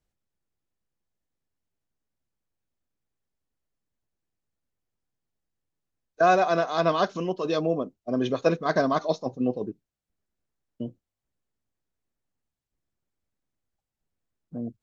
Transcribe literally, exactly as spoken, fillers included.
لا لا، انا انا معاك في النقطه دي عموما، انا مش بختلف معاك، انا معاك اصلا في النقطه دي. م- م-